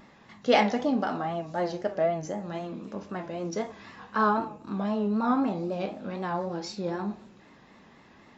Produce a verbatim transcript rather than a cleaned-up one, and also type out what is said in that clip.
Okay, I'm talking about my biological parents, eh? my both my parents. Eh? Um, my mom and dad, when I was young,